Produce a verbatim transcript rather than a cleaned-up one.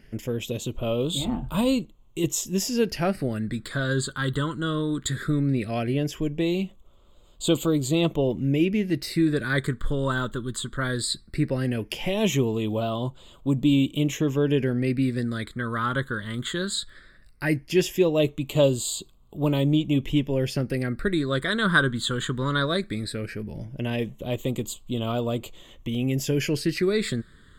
first, I suppose. Yeah. I it's this is a tough one because I don't know to whom the audience would be. So, for example, maybe the two that I could pull out that would surprise people I know casually well would be introverted or maybe even like neurotic or anxious. I just feel like because when I meet new people or something, I'm pretty like, I know how to be sociable and I like being sociable. And I, I think it's, you know, I like being in social situations.